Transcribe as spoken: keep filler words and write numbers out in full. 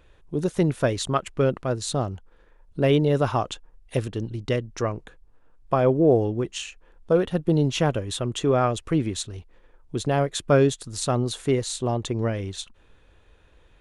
with a thin face much burnt by the sun, lay near the hut, evidently dead drunk, by a wall which, though it had been in shadow some two hours previously, was now exposed to the sun's fierce slanting rays.